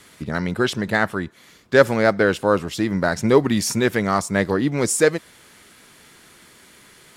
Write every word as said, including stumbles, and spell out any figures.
I mean, Christian McCaffrey definitely up there as far as receiving backs. Nobody's sniffing Austin Ekeler, even with seven